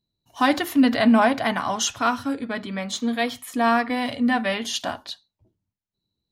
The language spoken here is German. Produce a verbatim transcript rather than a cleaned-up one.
Heute findet erneut eine Aussprache über die Menschenrechtslage in der Welt statt.